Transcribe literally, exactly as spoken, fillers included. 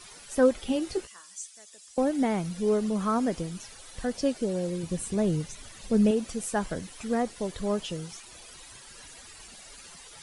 So it came to pass that the poor men who were Muhammadans, particularly the slaves, were made to suffer dreadful tortures.